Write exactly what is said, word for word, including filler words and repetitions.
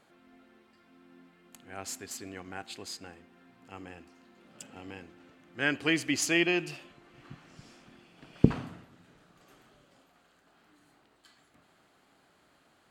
We ask this in your matchless name. Amen. Amen. Man, please be seated.